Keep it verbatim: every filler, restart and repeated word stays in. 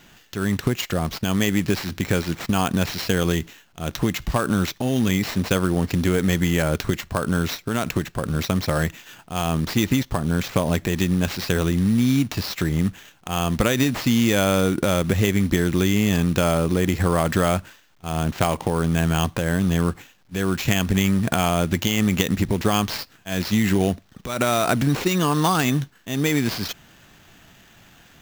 during Twitch drops. Now maybe this is because it's not necessarily uh, Twitch partners only, since everyone can do it. Maybe uh, Twitch partners, or not Twitch partners, I'm sorry, um, Sea of Thieves partners felt like they didn't necessarily need to stream. Um, but I did see uh, uh, Behaving Beardly and uh, Lady Haradra uh, and Falcor and them out there, and they were they were championing uh, the game and getting people drops as usual. But uh, I've been seeing online, and maybe this is